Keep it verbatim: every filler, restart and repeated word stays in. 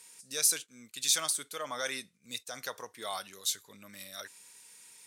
di essere, che ci sia una struttura magari mette anche a proprio agio, secondo me.